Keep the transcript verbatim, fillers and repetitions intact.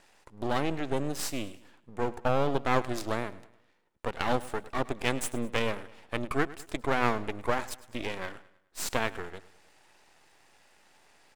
blinder than the sea, broke all about his land. But Alfred up against them bare, and gripped the ground and grasped the air, staggered